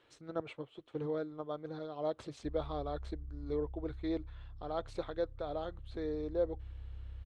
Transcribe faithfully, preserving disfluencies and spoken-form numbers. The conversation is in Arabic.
بس ان انا مش مبسوط في الهوايه اللي انا بعملها، على عكس السباحه، على عكس ركوب الخيل، على عكس حاجات، على عكس لعب